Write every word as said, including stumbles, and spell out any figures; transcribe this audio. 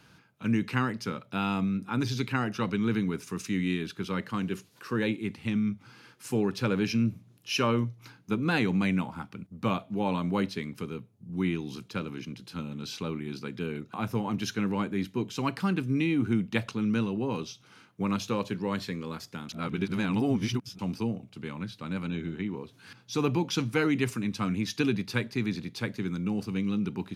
a new character. Um, and this is a character I've been living with for a few years because I kind of created him for a television show that may or may not happen. But while I'm waiting for the wheels of television to turn as slowly as they do, I thought I'm just going to write these books. So I kind of knew who Declan Miller was when I started writing The Last Dance. Uh, Tom Thorne, to be honest. I never knew who he was. So the books are very different in tone. He's still a detective. He's a detective in the north of England. The book is